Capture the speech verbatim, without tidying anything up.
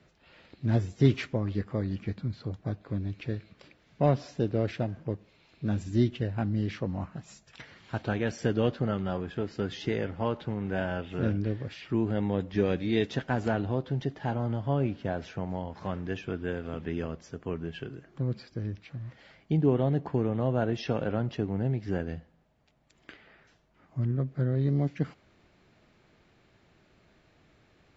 نزدیک با یکایکتون صحبت کنه که باز صداشم خب نزدیک همه شما هست. حتی اگر صداتون هم نباشه استاد، شعرهاتون در روح ما جاریه، چه غزلهاتون، چه ترانه‌هایی که از شما خوانده شده و به یاد سپرده شده. لطف دارید شما. این دوران کرونا برای شاعران چگونه میگذره؟ حالا برای ما که